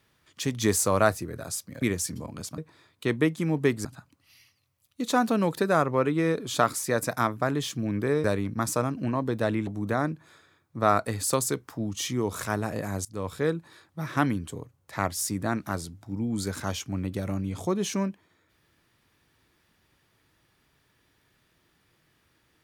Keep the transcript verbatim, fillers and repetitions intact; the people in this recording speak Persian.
چه جسارتی به دست میاره. میرسیم به اون قسمت که بگیم و بگذرم. یه چند تا نکته درباره شخصیت اولش مونده داریم. مثلا اونا به دلیل بودن و احساس پوچی و خلأ از داخل و همینطور ترسیدن از بروز خشم و نگرانی خودشون